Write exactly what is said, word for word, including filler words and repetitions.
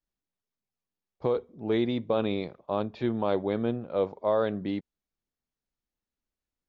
Put Lady Bunny onto my Women of R and B